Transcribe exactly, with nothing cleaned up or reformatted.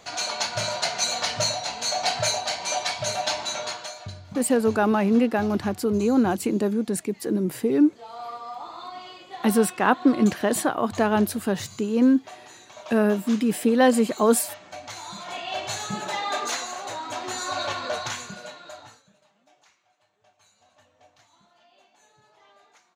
Ist ja sogar mal hingegangen und hat so einen Neonazi interviewt, das gibt es in einem Film. Also es gab ein Interesse auch daran zu verstehen, äh, wie die Fehler sich aus...